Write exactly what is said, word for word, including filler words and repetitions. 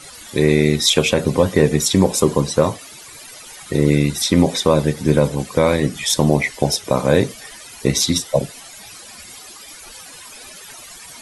Et sur chaque boîte, il y avait six morceaux comme ça. Et six morceaux avec de l'avocat et du saumon, je pense, pareil. Et six